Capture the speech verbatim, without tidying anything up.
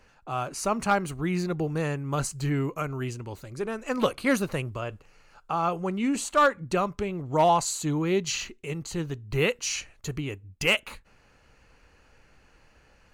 Uh, sometimes reasonable men must do unreasonable things. And, and, and look, here's the thing, bud. Uh, when you start dumping raw sewage into the ditch to be a dick,